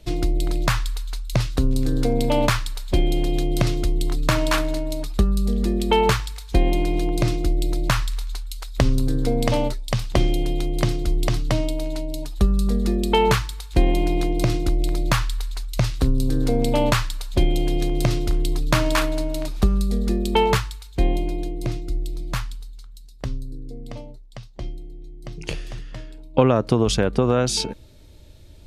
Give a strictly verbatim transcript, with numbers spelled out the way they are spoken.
Hola a todos e a todas.